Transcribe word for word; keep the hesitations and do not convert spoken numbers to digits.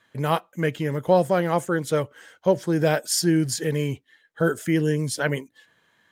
not making him a qualifying offer. And so hopefully that soothes any hurt feelings. I mean,